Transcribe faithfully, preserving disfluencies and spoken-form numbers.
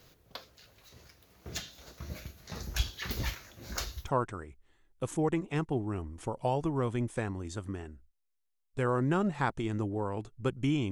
Tartary, affording ample room for all the roving families of men. There are none happy in the world but being